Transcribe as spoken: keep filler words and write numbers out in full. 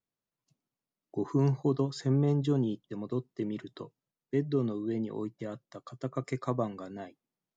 五分ほど洗面所に行って戻ってみると、ベッドの上に置いてあった肩掛けかばんがない。